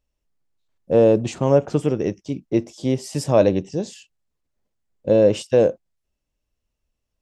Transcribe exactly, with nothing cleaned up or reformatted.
E, düşmanları kısa sürede etki, etkisiz hale getirir. E, işte